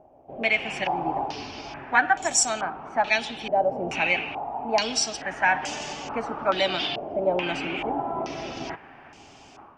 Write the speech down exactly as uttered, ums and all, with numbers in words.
merece ser vivida. ¿Cuántas personas se habrán suicidado sin saber, ni aún sospechar, que sus problemas tenían una solución?